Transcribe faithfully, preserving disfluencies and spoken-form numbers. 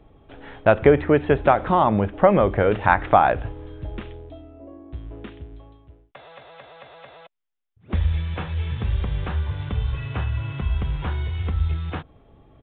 That's go to assist dot com with promo code hack five.